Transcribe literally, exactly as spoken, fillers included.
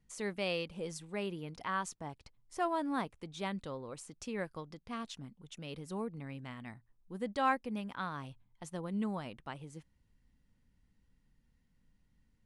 surveyed his radiant aspect, so unlike the gentle or satirical detachment which made his ordinary manner, with a darkening eye, as though annoyed by his